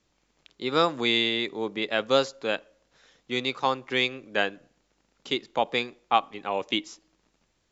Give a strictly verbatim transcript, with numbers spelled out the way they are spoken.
even we would be averse to unicorn drink that keeps popping up in our feeds